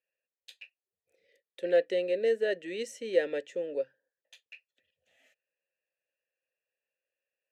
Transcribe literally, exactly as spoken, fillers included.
Tunatengeneza juisi ya machungwa.